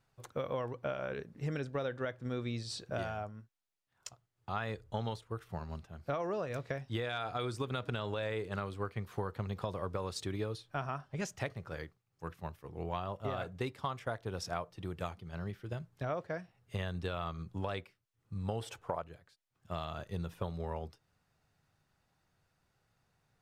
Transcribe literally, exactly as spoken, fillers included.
or uh, him and his brother direct the movies. Yeah. Um, I almost worked for him one time. Oh, really? Okay. Yeah, I was living up in L A, and I was working for a company called Arbella Studios. Uh-huh. I guess technically I worked for him for a little while. Yeah. Uh, they contracted us out to do a documentary for them. Oh, okay. And um, like most projects uh, in the film world,